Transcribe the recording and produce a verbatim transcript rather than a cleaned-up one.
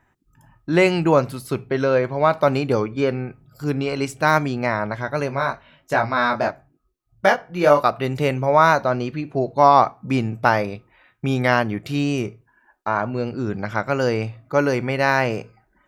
เร่งด่วนสุดๆไปเลยเพราะว่าตอนนี้เดี๋ยวเย็นคืนนี้อลิสตามีงานนะคะก็เลยว่าจะมาแบบแป๊บเดียวกับเดนเทนเพราะว่าตอนนี้พี่ภูก็บินไปมีงานอยู่ที่อ่าเมืองอื่นนะคะก็เลยก็เลยไม่ได้